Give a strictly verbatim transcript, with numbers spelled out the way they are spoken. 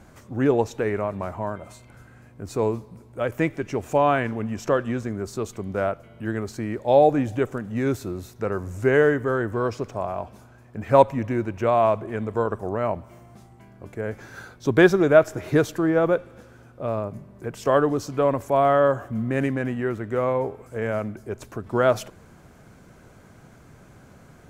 real estate on my harness. And so I think that you'll find when you start using this system that you're going to see all these different uses that are very, very versatile and help you do the job in the vertical realm. Okay, so basically that's the history of it. Uh, it started with Sedona Fire many, many years ago, and it's progressed